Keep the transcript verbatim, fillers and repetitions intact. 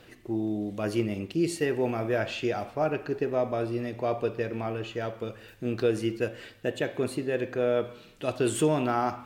cu bazine închise, vom avea și afară câteva bazine cu apă termală și apă încălzită. De aceea consider că toată zona